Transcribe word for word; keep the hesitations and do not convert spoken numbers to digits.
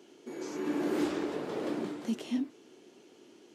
They can't